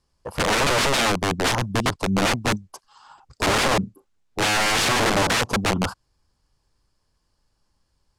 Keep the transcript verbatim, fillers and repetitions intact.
فهو بواحد بيجي متجدد تمام، وشغل الراتب والمخ